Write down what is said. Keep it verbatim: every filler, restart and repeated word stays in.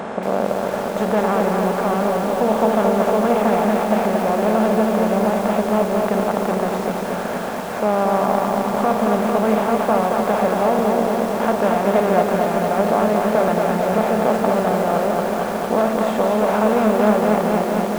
جدا عالي المكان، هو خوفا انه ما يحب يفتح الباب، لانه هدفني لو ما يفتح الباب ممكن اقتل نفسي، فخاف من الفضيحة ففتح الباب وحتى يعني هلا كان بعد، وانا فعلا يعني رحت اصلا من النار ورحت الشغل وحاليا قاعد يعني